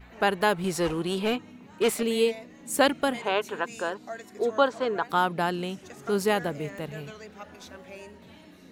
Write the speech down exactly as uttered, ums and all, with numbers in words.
पर्दा भी ज़रूरी है, इसलिए सर पर हैट रखकर ऊपर से नकाब डाल लें तो ज़्यादा बेहतर है।